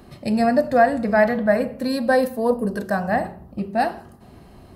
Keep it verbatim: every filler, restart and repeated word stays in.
இங்கே வந்து twelve divided by three by four கொடுத்துருக்காங்க. இப்போ